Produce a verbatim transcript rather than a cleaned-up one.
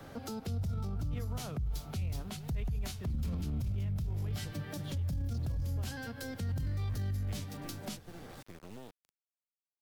He arose, and, taking up his cloak, began to awaken the machine that still slept.